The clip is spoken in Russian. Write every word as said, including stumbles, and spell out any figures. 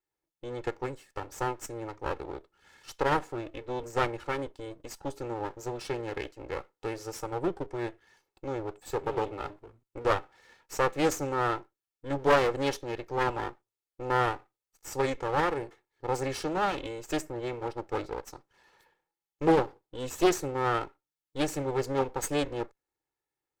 и никаких там санкций не накладывают. Штрафы идут за механики искусственного завышения рейтинга, то есть за самовыкупы, ну и вот все подобное. Да. Соответственно, любая внешняя реклама на свои товары разрешена, и, естественно, ей можно пользоваться. Но, естественно, если мы возьмем последнее